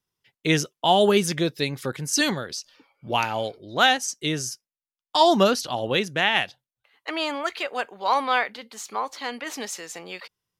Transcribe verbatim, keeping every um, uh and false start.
is always a good thing for consumers, while less is almost always bad. I mean, look at what Walmart did to small town businesses, and you